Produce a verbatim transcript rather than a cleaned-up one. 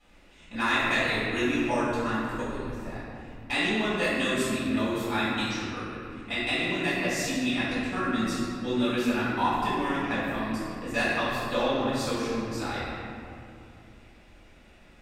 And I have had a really hard time coping with that. Anyone that knows me knows I'm introverted. And anyone that has seen me at the tournaments will notice that I'm often wearing headphones, as that helps dull my social anxiety.